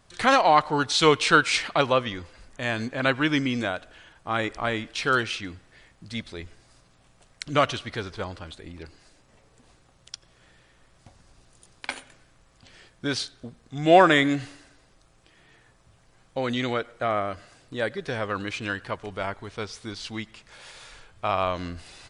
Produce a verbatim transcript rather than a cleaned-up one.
kind of awkward, so church, I love you, and, and I really mean that. I, I cherish you deeply, not just because it's Valentine's Day either. This morning, oh, and you know what, uh, yeah, good to have our missionary couple back with us this week. Um,